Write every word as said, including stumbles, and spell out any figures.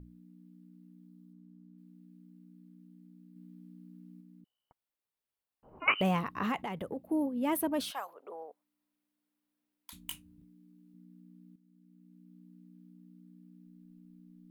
Ɗaya a haɗa da uku ya zama sha huɗu.